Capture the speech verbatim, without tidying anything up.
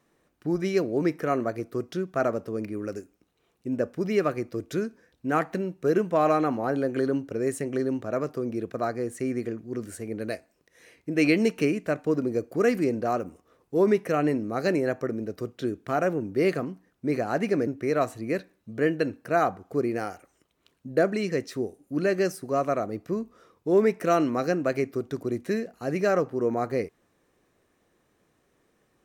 புதிய ஒமிக்ரான் வகை தொற்று பரவ துவங்கியுள்ளது. இந்த புதிய வகை தொற்று நாட்டின் பெரும்பாலான மாநிலங்களிலும் பிரதேசங்களிலும் பரவ துவங்கியிருப்பதாக செய்திகள் உறுதி செய்கின்றன. இந்த எண்ணிக்கை தற்போது மிக குறைவு என்றாலும் ஓமிக்ரானின் மகன் எனப்படும் இந்த தொற்று பரவும் வேகம் மிக அதிகம் என பேராசிரியர் பிரெண்டன் கிராப் கூறினார். டபிள்யூ ஹெச் ஓ உலக சுகாதார அமைப்பு ஓமிக்ரான் மகன் வகை தொற்று குறித்து அதிகாரப்பூர்வமாக